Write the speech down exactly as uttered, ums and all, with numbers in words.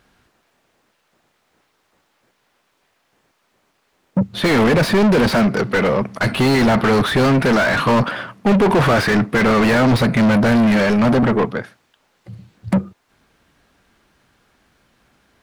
Sí, hubiera sido interesante, pero aquí la producción te la dejó un poco fácil, pero ya vamos a que inventar el nivel, no te preocupes.